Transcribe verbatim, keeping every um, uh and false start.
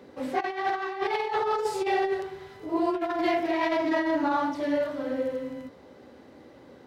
Pour faire aller aux cieux, où l'on devient devant heureux.